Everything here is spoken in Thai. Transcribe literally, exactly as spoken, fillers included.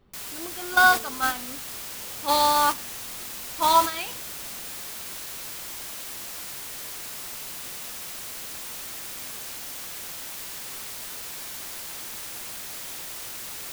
แล้วมึงก็เลิกกับมันพอพอไหม